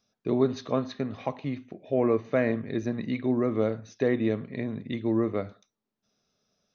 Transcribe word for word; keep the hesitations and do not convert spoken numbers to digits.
The Wisconsin Hockey Hall of Fame is in Eagle River Stadium in Eagle River.